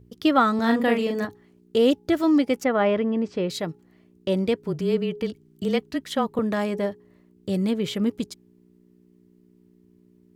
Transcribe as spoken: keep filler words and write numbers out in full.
എനിക്ക് വാങ്ങാൻ കഴിയുന്ന ഏറ്റവും മികച്ച വയറിംഗിന് ശേഷം എൻറെ പുതിയ വീട്ടിൽ ഇലക്ട്രിക് ഷോക്ക് ഉണ്ടായത് എന്നെ വിഷമിപ്പിച്ചു.